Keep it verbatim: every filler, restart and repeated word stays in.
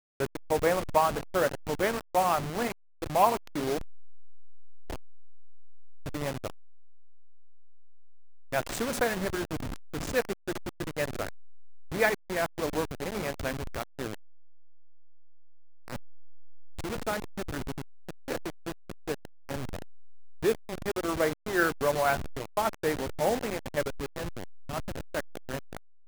that the covalent bond occur. And the covalent bond links the molecule to the enzyme. Now, suicide inhibitors are specific for specific enzymes. V I C F will work with any enzyme that's got clearance. Suicide inhibitors are specific for specific enzymes. This inhibitor right here, bromoacetylphosphate, will only inhibit with enzymes, not in the sector enzyme.